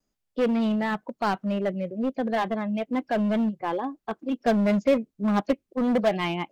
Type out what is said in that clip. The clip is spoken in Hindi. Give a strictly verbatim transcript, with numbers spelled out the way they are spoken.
कि नहीं मैं आपको पाप नहीं लगने दूंगी। तब राधा रानी ने अपना कंगन निकाला, अपनी कंगन से वहां पे कुंड बनाया,